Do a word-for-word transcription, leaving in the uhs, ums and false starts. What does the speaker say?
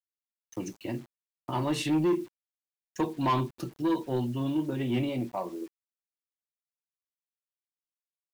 çocukken. Ama şimdi çok mantıklı olduğunu böyle yeni yeni kavruyorum.